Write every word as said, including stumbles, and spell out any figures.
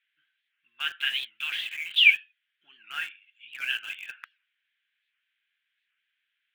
Va tenir dos fills, un noi i una noia.